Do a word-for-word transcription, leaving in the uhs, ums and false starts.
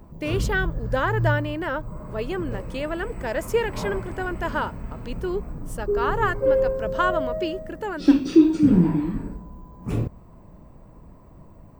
तेषाम् उदारदानेन वयं न केवलं करस्य रक्षणं कृतवन्तः, अपि तु सकारात्मकप्रभावमपि कृतवन्तः।